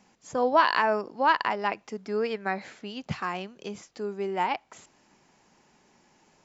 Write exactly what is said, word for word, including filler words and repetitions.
So what I what I like to do in my free time is to relax